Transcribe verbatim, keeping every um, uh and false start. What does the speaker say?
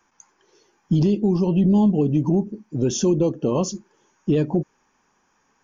Il est aujourd'hui membre du groupe The So Doctors et accompagne